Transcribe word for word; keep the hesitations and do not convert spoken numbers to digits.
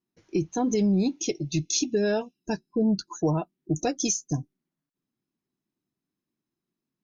est endémique du Khyber Pakhtunkhwa au Pakistan.